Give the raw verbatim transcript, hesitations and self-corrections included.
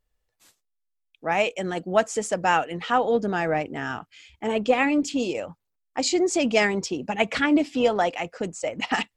right? And like, what's this about? And how old am I right now? And I guarantee you, I shouldn't say guarantee, but I kind of feel like I could say that.